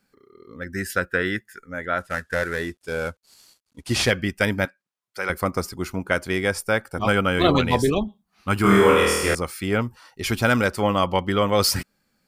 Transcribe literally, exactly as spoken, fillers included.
meg díszleteit, meg látványterveit kisebbíteni, mert tényleg fantasztikus munkát végeztek, tehát nagyon-nagyon jól néz. Nagyon jól néz ki ez a film, és hogyha nem lett volna a Babylon, valószínűleg